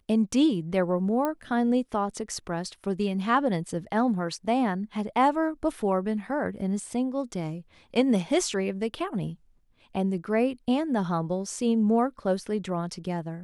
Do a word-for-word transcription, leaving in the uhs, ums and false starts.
Indeed, there were more kindly thoughts expressed for the inhabitants of Elmhurst than had ever before been heard in a single day in the history of the county, and the great and the humble seemed more closely drawn together.